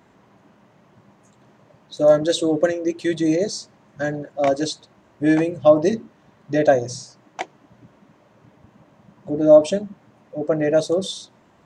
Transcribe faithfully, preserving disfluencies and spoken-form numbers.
So I'm just opening the Q G S and uh, just viewing how the data is. Go to the option, open data source.